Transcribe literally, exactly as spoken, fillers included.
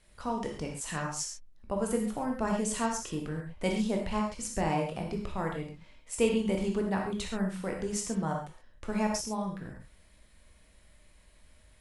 called at Dick's house, but was informed by his housekeeper that he had packed his bag and departed, stating that he would not return for at least a month, perhaps longer.